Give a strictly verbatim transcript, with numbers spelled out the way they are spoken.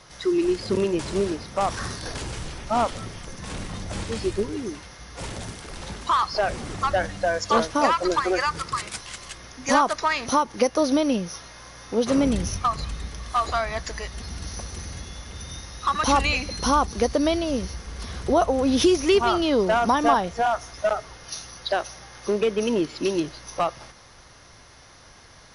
Two minutes, two minutes, two minutes. Pop. Pop. What is he doing? Pop. Start, start, start, start. Pop. Get off the plane, get off the plane. Get off the plane. Pop, get those minis. Where's the minis? Oh, oh sorry, I took it. How much Pop, you need? Pop, get the minis. What? He's leaving Pop, you. Stop, my stop, my. Stop, stop, stop. Go get the minis, minis. Pop.